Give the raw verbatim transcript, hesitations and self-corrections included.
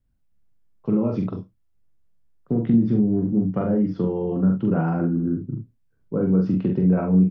con lo básico. Como que inicie un, un paraíso natural o algo así que tenga un